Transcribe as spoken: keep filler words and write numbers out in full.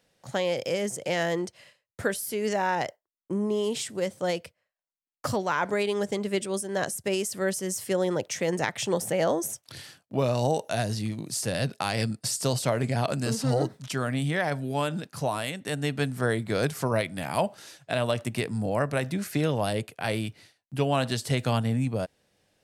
client is and pursue that niche with like collaborating with individuals in that space versus feeling like transactional sales? Well, as you said, I am still starting out in this mm-hmm. whole journey here. I have one client and they've been very good for right now. And I'd like to get more, but I do feel like I don't want to just take on anybody.